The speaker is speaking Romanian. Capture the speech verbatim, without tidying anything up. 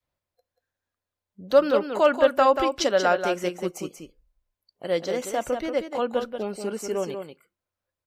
Domnul Colbert a oprit celelalte execuții. Regele se apropie de Colbert cu un surâs ironic.